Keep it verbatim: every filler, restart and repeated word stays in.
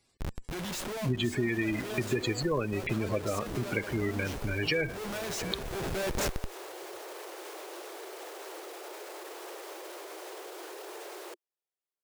Jiġifieri id-deċiżjoni kien jieħodha il-procurement manager.